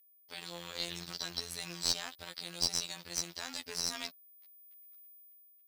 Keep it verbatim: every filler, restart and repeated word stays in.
pero eh, lo importante es denunciar para que no se sigan presentando y precisamente